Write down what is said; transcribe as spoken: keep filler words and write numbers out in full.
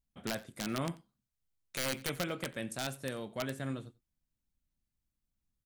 plática, ¿no? ¿Qué, qué fue lo que pensaste o cuáles eran los